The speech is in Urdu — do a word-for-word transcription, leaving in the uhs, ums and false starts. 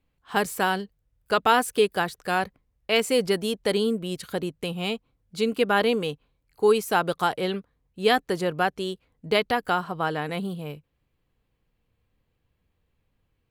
ہر سال کپاس کے کاشتکار ایسے جدید ترین بیج خریدتے ہیں جن کے بارے میں کوئی سابقہ علم یا تجرباتی ڈیٹا کا حوالہ نہیں ہے۔